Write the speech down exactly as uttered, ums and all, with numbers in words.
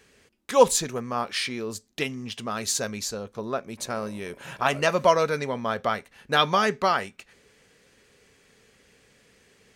Gutted when Mark Shields dinged my semicircle, let me tell you. I never borrowed anyone my bike. Now, my bike...